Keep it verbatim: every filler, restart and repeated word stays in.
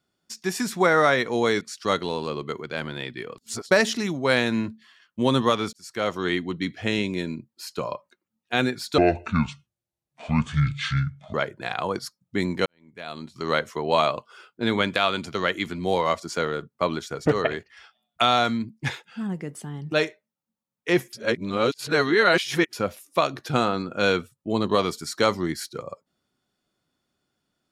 This is where I always struggle a little bit with M and A deals, especially when Warner Brothers Discovery would be paying in stock. And its stock is pretty cheap right now. It's been going down into the right for a while. And it went down into the right even more after Sarah published that story. um, Not a good sign. Like, if there is a fuck ton of Warner Brothers Discovery stock,